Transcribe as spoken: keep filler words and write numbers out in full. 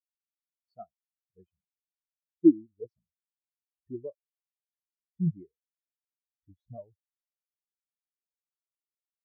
下为什么？譬如 listen, to look, to hear, to smell.